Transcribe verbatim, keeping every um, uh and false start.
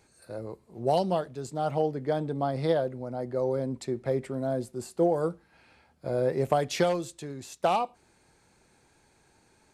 Uh, Walmart does not hold a gun to my head when I go in to patronize the store. Uh, if I chose to stop